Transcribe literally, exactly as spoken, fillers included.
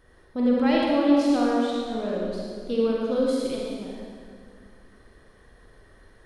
When the bright morning stars arose, they were close to Ithaca.